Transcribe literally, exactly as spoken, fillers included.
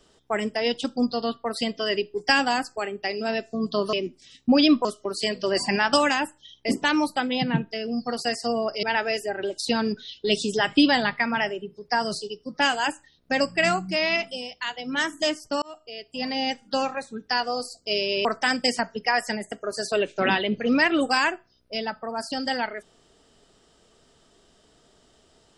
cuarenta y ocho punto dos por ciento de diputadas, cuarenta y nueve punto dos por ciento, muy importante por ciento de senadoras. Estamos también ante un proceso, eh, primera vez, de reelección legislativa en la Cámara de Diputados y Diputadas, pero creo que eh, además de esto eh, tiene dos resultados eh, importantes aplicables en este proceso electoral. En primer lugar, eh, la aprobación de la reforma